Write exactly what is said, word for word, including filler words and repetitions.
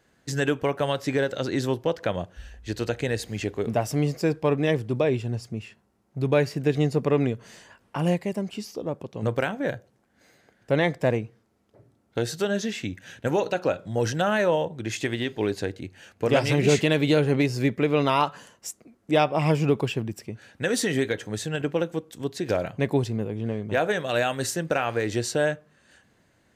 s nedopalkama cigaret a i s odpadkama, že to taky nesmíš. Jako... Dá se mi říct, že je podobně jak v Dubaji, že nesmíš. V Dubaji si drž něco podobného. Ale jaká je tam čistota potom? No právě. To nějak tady. Takže se to neřeší. Nebo takhle, možná jo, když tě vidí policajti. Podle Já mě, jsem když... tě neviděl, že bys vyplivil na... Já hážu do koše vždycky. Nemyslím žvejkačku, myslím nedopalek od, od cigára. Nekouříme, takže nevím. Já vím, ale já myslím právě, že se...